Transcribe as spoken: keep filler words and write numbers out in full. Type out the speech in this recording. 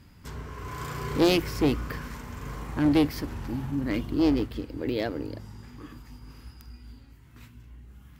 एक से एक आप देख सकते हैं। राइट, ये देखिए, बढ़िया बढ़िया।